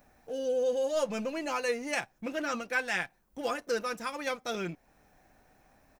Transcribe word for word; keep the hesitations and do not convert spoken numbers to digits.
โอ้เหมือนมึงไม่นอนเลยเฮียมึงก็นอนเหมือนกันแหละกูบอกให้ตื่นตอนเช้าก็ไม่ยอมตื่น